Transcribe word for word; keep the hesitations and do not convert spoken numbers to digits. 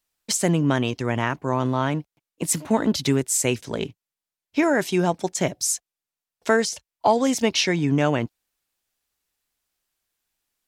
sending money through an app or online, it's important to do it safely. Here are a few helpful tips. First, always make sure you know and